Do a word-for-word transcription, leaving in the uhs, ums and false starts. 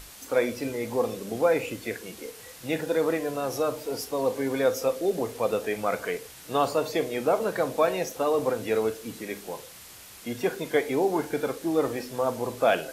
строительные и горнодобывающей техники. Некоторое время назад стала появляться обувь под этой маркой, ну а совсем недавно компания стала брендировать и телефон. И техника, и обувь Caterpillar весьма брутальны.